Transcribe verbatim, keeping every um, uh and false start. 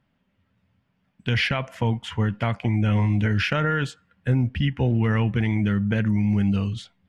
The shop folks were talking down their shutters and people were opening their bedroom windows.